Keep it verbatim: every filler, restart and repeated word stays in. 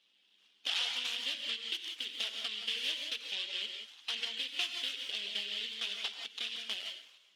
The organizers repeat speakers from various stakeholders on the future dates and venues for the subsequent fair.